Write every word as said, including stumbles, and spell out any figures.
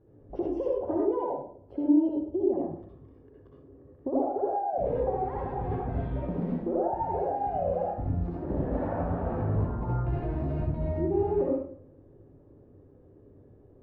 구칠 관절 종이 인형.